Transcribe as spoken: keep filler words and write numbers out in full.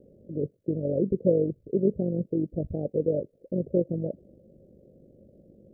this generally, because every time I see you pop up, whether it's an attack on what